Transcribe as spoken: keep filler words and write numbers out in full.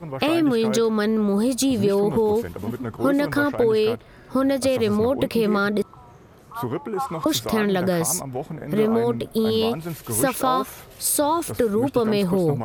ऐं मुंहिंजो मन मोहिजी वियो हो। हुन खां पोइ हुन जे रिमोट खे मां ख़ुशि थियण लॻसि। रिमोट ईअं सफ़ा सॉफ्ट रूप में हो।